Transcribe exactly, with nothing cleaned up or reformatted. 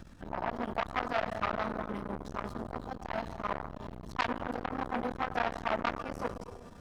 เพราะว่าฉันก็เข้าใจเขาเรามองในมุมเขาฉันก็เข้าใจเขาฉันเองจะต้องเป็นคนที่เข้าใจเขามากที่สุด